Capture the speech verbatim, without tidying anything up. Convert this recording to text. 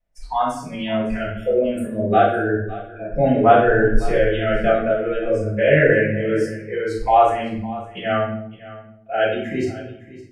constantly, you know, kind of pulling from the lever, pulling the lever to, you know, a depth that really wasn't there, and it was it was causing, you know, uh, decreased